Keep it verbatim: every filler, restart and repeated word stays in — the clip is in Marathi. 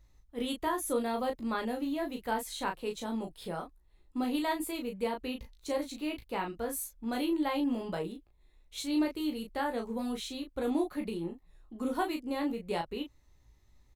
रीता सोनावत मानविय विकास शाखेच्या मुख्य, महिलांचे विद्यापीठ Churchgate campus marine line Mumbai, Shrimati Rita Raghuvanshi प्रमुख डीन, गृहविज्ञान विद्यापीठ